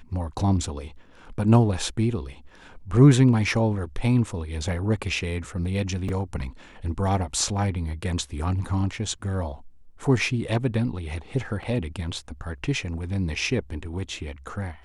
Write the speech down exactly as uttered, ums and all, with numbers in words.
more clumsily, but no less speedily, bruising my shoulder painfully as I ricocheted from the edge of the opening and brought up sliding against the unconscious girl, for she evidently had hit her head against the partition within the ship into which she had crashed.